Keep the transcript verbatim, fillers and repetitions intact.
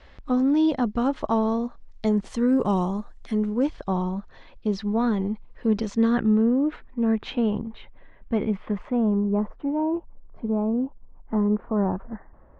Only above all, and through all, and with all, is one who does not move nor change, but is the same yesterday, today, and forever.